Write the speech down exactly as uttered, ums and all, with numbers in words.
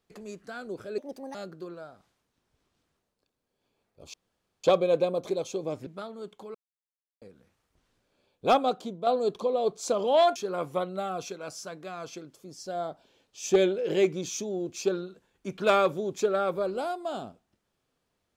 מאיתנו, חלק מתמונה גדולה. עכשיו בן אדם מתחיל לחשוב, אז קיבלנו את כל האלה. למה קיבלנו את כל האוצרות של הבנה, של השגה, של תפיסה, של רגישות, של התלהבות, של אהבה? למה?